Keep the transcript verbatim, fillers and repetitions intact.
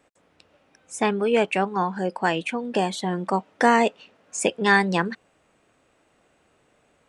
細妹約左我去葵涌嘅上角街食晏飲下